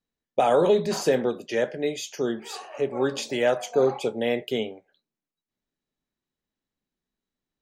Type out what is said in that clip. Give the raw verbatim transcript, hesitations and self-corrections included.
By early December, the Japanese troops had reached the outskirts of Nanking.